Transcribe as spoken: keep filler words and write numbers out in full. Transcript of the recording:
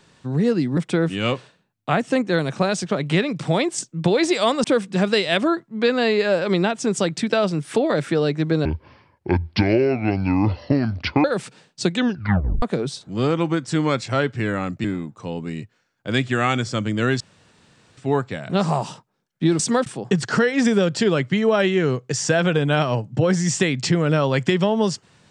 Really, roof turf. Yep. I think they're in a classic spot. Getting points, Boise on the turf. Have they ever been a? Uh, I mean, not since like two thousand four. I feel like they've been a, a dog on their own turf. So give me Broncos. A little bit too much hype here on you, Colby. I think you're onto something. There is forecast. Oh, beautiful, Smurful. It's crazy though too. Like B Y U is seven and zero, Boise State two and zero. Like they've almost